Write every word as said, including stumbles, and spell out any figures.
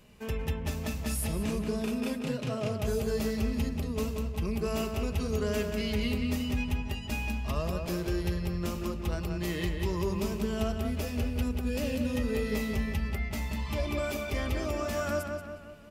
සමුගන්නට ආදරයෙන් හිතුවා හුඟක්ම දුරදී ආදරයෙන් නම තන්නේ කොහොමද අපි දෙන්න පේනුවේ